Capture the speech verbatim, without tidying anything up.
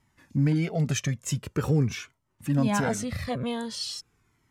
mehr Unterstützung bekommst, finanziell? Ja, also ich könnte mir